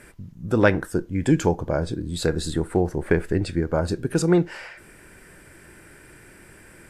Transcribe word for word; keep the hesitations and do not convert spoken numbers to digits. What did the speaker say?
the length that you do talk about it. You say this is your fourth or fifth interview about it, because I mean,